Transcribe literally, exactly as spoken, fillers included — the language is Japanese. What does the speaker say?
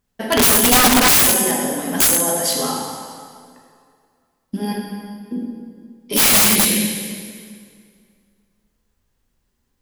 やっぱり杉山が好きだと思いますよ、私は。うん。え